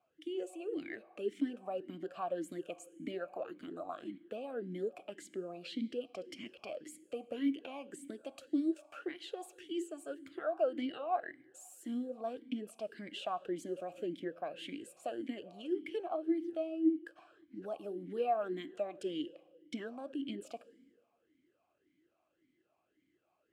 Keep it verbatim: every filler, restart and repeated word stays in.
as you are. They find ripe avocados like it's their guac on the line. They are milk expiration date detectives. They bag eggs like the twelve precious pieces of cargo they are. So let Instacart shoppers overthink your groceries so that you can overthink what you'll wear on that third date. Download the Instacart